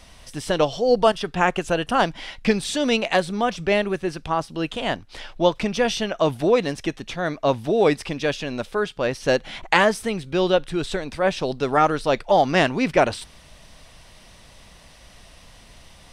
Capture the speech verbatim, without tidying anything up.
to send a whole bunch of packets at a time, consuming as much bandwidth as it possibly can. Well, congestion avoidance, get the term, avoids congestion in the first place, that as things build up to a certain threshold, the router's like, oh man, we've got to